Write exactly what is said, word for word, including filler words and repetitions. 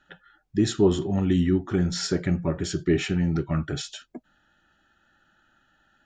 This was only Ukraine's second participation in the contest.